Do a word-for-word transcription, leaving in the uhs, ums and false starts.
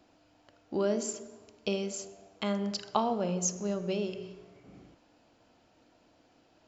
was, is, and always will be.